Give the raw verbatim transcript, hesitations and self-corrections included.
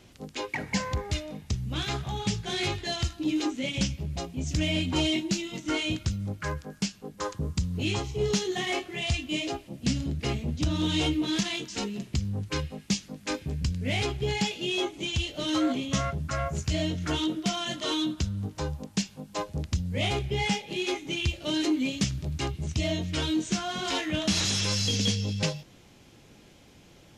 My own kind of music is reggae music. If you like reggae, you can join my tree. Reggae is the only step from boredom. Reggae is the only escape from sorrow.